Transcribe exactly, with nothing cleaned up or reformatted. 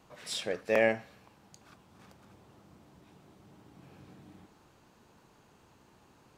It's right there.